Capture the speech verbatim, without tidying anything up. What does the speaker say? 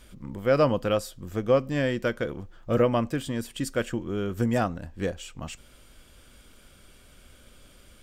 Bo wiadomo, teraz wygodnie i tak romantycznie jest wciskać wymiany, wiesz, masz